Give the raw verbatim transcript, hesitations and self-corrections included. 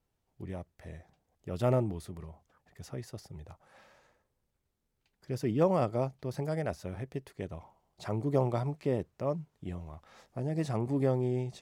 우리 앞에 여전한 모습으로 이렇게 서 있었습니다. 그래서 이 영화가 또 생각이 났어요. 해피투게더. 장국영과 함께 했던 이 영화. 만약에 장국영이